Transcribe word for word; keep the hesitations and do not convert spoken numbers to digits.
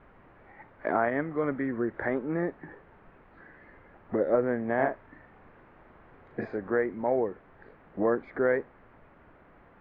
I am going to be repainting it, but other than that, it's a great mower. Works great.